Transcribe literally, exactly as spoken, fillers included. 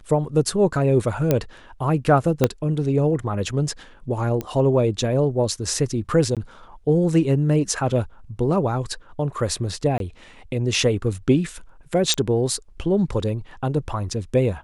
From the talk I overheard, I gathered that under the old management, while Holloway Jail was the city prison, all the inmates had a blowout on Christmas Day, in the shape of beef, vegetables, plum pudding and a pint of beer.